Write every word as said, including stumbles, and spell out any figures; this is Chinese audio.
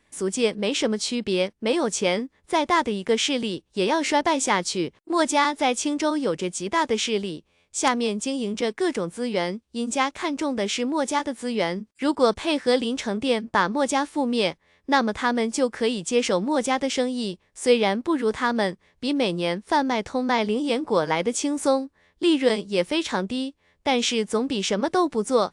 俗界没什么区别，没有钱，再大的一个势力也要衰败下去。墨家在青州有着极大的势力，下面经营着各种资源，殷家看重的是墨家的资源。如果配合临城店把墨家覆灭，那么他们就可以接手墨家的生意，虽然不如他们，比每年贩卖通卖灵岩果来的轻松，利润也非常低，但是总比什么都不做